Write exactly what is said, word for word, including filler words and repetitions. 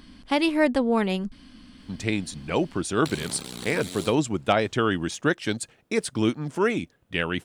Hetty heard the warning. Contains no preservatives, and for those with dietary restrictions, it's gluten-free, dairy